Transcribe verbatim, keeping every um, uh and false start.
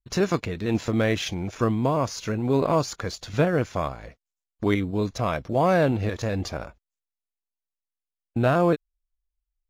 certificate information from master and will ask us to verify. We will type Y and hit enter. Now it